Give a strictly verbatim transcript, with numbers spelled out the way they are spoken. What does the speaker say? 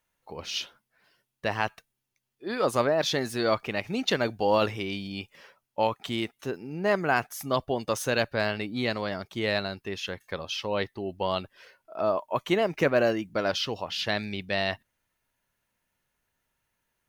kos. Tehát ő az a versenyző, akinek nincsenek balhéi, akit nem látsz naponta szerepelni ilyen-olyan kijelentésekkel a sajtóban, aki nem keveredik bele soha semmibe.